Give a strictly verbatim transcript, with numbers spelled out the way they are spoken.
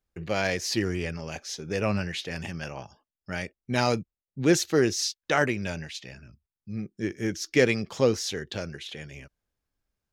by Siri and Alexa. They don't understand him at all, right? Now, Whisper is starting to understand him. Mm, i it's getting closer to understanding him.